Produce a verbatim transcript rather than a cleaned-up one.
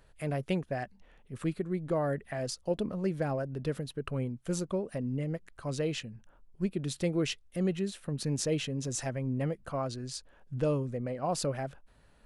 And I think that if we could regard as ultimately valid the difference between physical and mnemic causation, we could distinguish images from sensations as having mnemic causes, though they may also have